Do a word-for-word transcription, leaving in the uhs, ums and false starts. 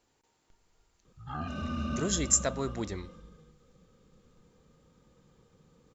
дружить с тобой будем